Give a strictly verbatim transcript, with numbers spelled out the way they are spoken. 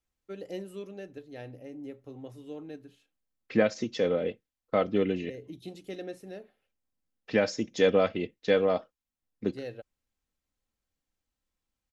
Böyle en zoru nedir? Yani en yapılması zor nedir? Plastik cerrahi. Kardiyoloji. E, ikinci kelimesi ne? Plastik cerrahi. Cerrahlık. Cerrah.